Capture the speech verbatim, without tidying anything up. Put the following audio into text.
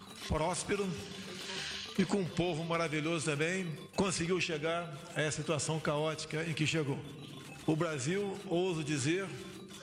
próspero e com um povo maravilhoso também, conseguiu chegar a essa situação caótica em que chegou. O Brasil, ouso dizer,